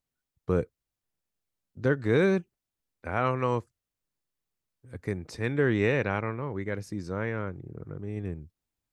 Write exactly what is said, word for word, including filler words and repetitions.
but they're good. I don't know if a contender yet. I don't know. We got to see Zion. You know what I mean? And